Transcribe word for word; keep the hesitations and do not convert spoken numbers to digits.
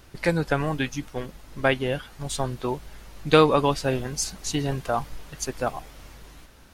C'est le cas notamment de DuPont, Bayer, Monsanto, Dow AgroScience, Syngenta, et cetera.